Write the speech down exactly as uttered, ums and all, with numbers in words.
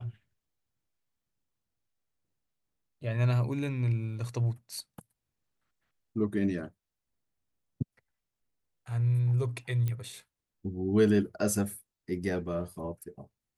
يعني انا هقول ان الاخطبوط. لوك ان يعني. هنلوك ان يا باشا. وللأسف إجابة خاطئة.